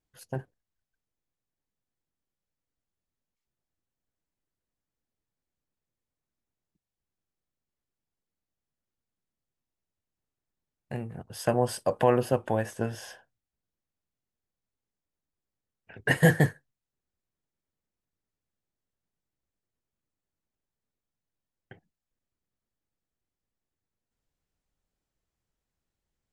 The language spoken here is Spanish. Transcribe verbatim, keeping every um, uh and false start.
Está. Venga, estamos a polos opuestos.